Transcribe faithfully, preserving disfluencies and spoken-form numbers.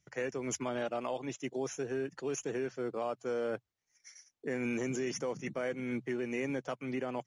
Erkältung ist man ja dann auch nicht die große, größte Hilfe, gerade äh, in Hinsicht auf die beiden Pyrenäen-Etappen, die da noch